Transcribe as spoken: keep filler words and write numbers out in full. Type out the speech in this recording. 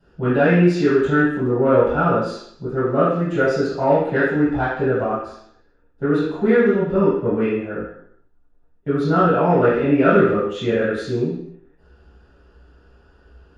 When Dionysia returned from the royal palace, with her lovely dresses all carefully packed in a box, there was a queer little boat awaiting her. It was not at all like any other boat she had ever seen.